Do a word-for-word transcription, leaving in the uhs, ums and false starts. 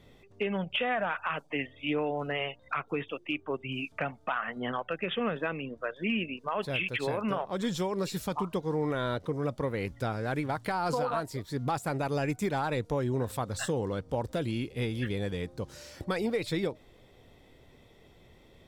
e non c'era adesione a questo tipo di campagna, no? Perché sono esami invasivi, ma oggigiorno certo, oggigiorno si fa tutto con una, con una provetta, arriva a casa, con... anzi basta andarla a ritirare e poi uno fa da solo e porta lì e gli viene detto. Ma invece io